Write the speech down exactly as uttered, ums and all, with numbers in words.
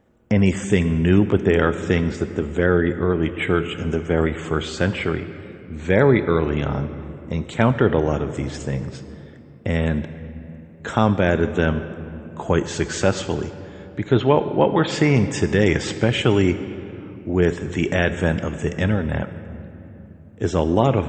anything new, but they are things that the very early church in the very first century, very early on, encountered a lot of these things and combated them quite successfully. Because what, what we're seeing today, especially with the advent of the internet, is a lot of